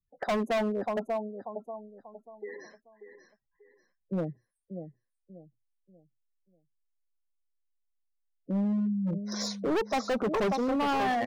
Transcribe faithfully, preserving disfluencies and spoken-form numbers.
감사합니다. 감사합니다. 감사합니다. 감사합니다. 감사합니다. 네, 네, 네, 네, 네. 음, 이것도 아까 그 거짓말,